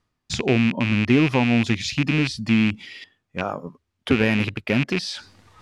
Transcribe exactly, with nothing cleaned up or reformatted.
om, om een deel van onze geschiedenis die ja, te weinig bekend is.